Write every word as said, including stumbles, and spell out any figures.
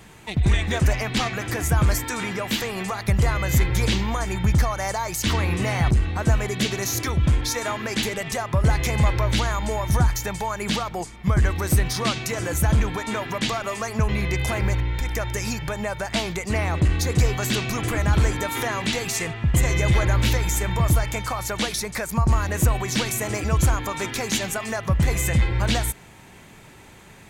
Never in public cause I'm a studio fiend. Rocking diamonds and getting money, we call that ice cream. Now, allow me to give it a scoop. Shit, I'll make it a double. I came up around more rocks than Barney Rubble. Murderers and drug dealers, I knew it, no rebuttal. Ain't no need to claim it. Picked up the heat but never aimed it now. Jay gave us the blueprint, I laid the foundation. Tell you what I'm facing, bars like incarceration. Cause my mind is always racing, ain't no time for vacations. I'm never pacing, unless